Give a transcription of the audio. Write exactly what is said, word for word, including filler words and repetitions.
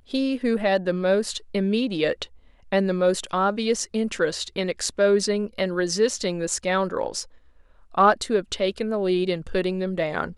He who had the most immediate and the most obvious interest in exposing and resisting the scoundrels ought to have taken the lead in putting them down.